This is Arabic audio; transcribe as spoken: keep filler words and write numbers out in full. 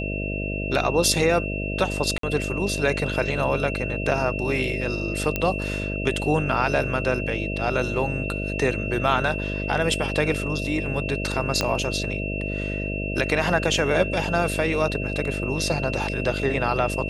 لا بص، هي بتحفظ قيمة الفلوس، لكن خليني اقول لك ان الذهب والفضة بتكون على المدى البعيد، على اللونج تيرم. بمعنى انا مش محتاج الفلوس دي لمدة خمس او عشر سنين، لكن احنا كشباب احنا في اي وقت بنحتاج الفلوس. احنا داخل- داخلين على فترة